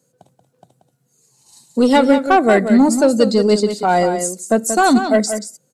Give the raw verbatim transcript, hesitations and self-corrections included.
We have recovered most of the deleted files, but some are